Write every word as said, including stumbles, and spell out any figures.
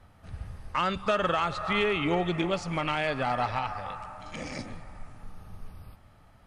अंतर्राष्ट्रीय योग दिवस मनाया जा रहा है।